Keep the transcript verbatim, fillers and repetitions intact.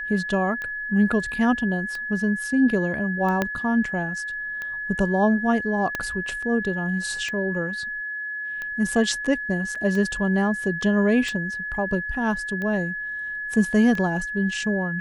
His dark, wrinkled countenance was in singular and wild contrast with the long white locks which floated on his shoulders, in such thickness as is to announce that generations had probably passed away since they had last been shorn.